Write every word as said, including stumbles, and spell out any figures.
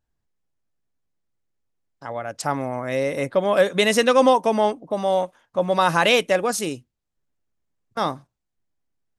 Ahora, chamo, eh, es como, eh, viene siendo como, como, como, como majarete, algo así. No.